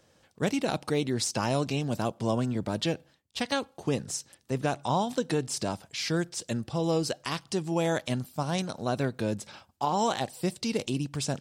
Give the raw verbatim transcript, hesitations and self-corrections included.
Ready to upgrade your style game without blowing your budget? Check out Quince. They've got all the good stuff, shirts and polos, activewear, and fine leather goods, all at fifty to eighty percent